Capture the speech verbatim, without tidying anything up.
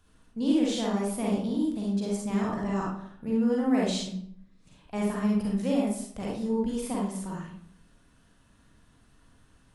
Neither shall I say anything just now about remuneration, as I am convinced that he will be satisfied.